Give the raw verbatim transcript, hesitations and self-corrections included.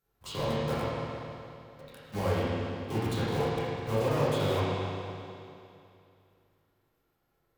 Saattaa. Vai tulitseko tuolla varauksella?